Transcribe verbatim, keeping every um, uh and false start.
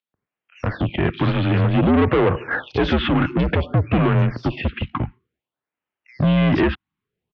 Así que por eso se llama así libro, pero bueno, eso es sobre un capítulo en específico. Y es